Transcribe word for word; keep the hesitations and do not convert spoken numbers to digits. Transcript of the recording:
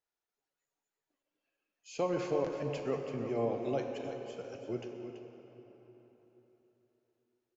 Sorry for interrupting your lecture, Sir Edward.